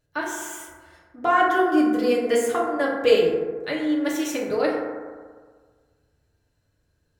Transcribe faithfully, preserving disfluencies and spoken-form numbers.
ꯑꯁ! ꯕꯥꯊꯔꯨꯝꯒꯤ ꯗ꯭ꯔꯦꯟꯗ ꯁꯝ ꯅꯞꯄꯦ꯫ ꯑꯩ ꯃꯁꯤ ꯁꯦꯡꯗꯣꯛꯑꯣꯏ꯫